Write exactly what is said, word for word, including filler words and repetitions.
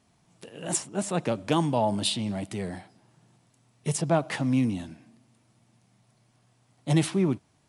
That's, that's like a gumball machine right there. It's about communion. And if we would